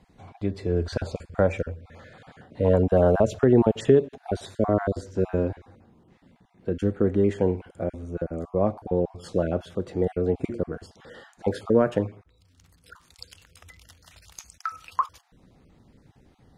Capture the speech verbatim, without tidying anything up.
due to excessive pressure. And uh, that's pretty much it as far as the, the drip irrigation of the rock wool slabs for tomatoes and cucumbers. Thanks for watching.